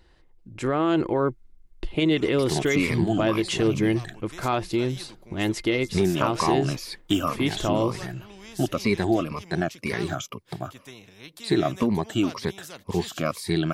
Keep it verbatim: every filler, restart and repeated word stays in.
Drawn or painted illustrations by the children of costumes, landscapes, houses, feast halls. Mutta siitä huolimatta nätti ja ihastuttava. Sillä on tummat hiukset, ruskeat silmät